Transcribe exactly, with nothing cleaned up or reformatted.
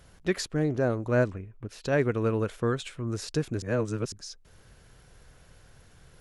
Dick sprang down gladly, but staggered a little at first from the stiffness of his legs.